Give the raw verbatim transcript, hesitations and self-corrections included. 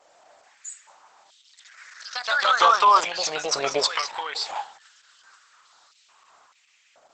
Готовь. Успокойся.